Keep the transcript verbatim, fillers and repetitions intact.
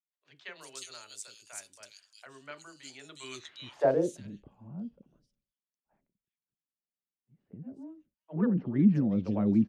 The camera wasn't on us at the time, but I remember being in the booth. He said it, and he paused. Did he say that wrong? I wonder if it's regional as to why we